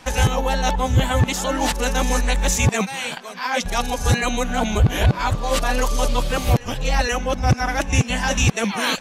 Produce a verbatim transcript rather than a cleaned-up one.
Wala ko nga hindi solupla naman na kasi naman Asya mo pa naman naman Ako balok mo to na mo Iala mo na nakatingin hagidam